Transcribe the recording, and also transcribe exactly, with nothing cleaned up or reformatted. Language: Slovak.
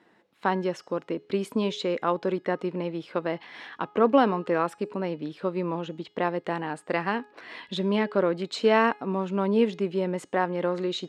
fandia skôr tej prísnejšej, autoritatívnej výchove. A problémom tej láskyplnej výchovy môže byť práve tá nástraha, že my ako rodičia možno nevždy vieme správne rozlíšiť